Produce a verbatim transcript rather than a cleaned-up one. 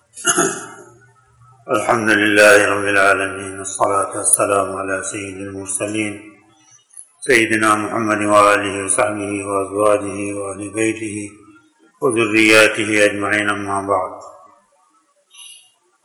الحمد لله رب العالمين، والصلاة والسلام على سيد المرسلين سيدنا محمد وآله وصحبه وأزواجه وأهل بيته وذرياته أجمعين، أما بعد.